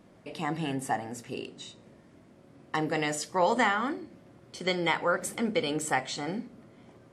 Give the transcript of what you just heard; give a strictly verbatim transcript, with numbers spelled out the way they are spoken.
campaign settings page. I'm going to scroll down to the networks and bidding section,